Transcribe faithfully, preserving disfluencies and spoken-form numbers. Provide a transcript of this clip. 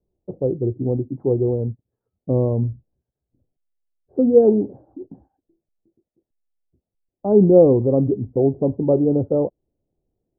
a fight, but if you wanted to see Troy go in. Um, so yeah, we, I know that I'm getting sold something by the N F L.